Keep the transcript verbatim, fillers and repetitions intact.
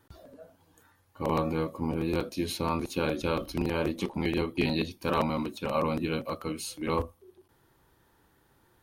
Kabanda yakomeje agira ati “Iyo asanze icyari cyatumye ari icyo kunywa ibiyobyabwenge kitaramuhemukira, arongera akabisubiraho.